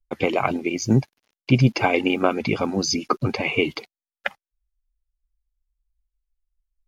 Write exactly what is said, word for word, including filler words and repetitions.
Kapelle anwesend, die die Teilnehmer mit ihrer Musik unterhält.